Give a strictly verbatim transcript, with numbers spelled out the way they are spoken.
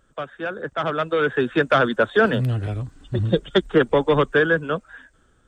Espacial estás hablando de seiscientas habitaciones, no, claro. uh-huh. que, que pocos hoteles, ¿no?